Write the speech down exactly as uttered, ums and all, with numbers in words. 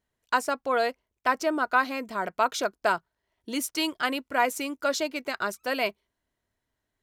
आसा पळय ताचें म्हाका हें धाडपाक शकता, लिस्टींग आनी प्रायसींग कशें कितें आसतलें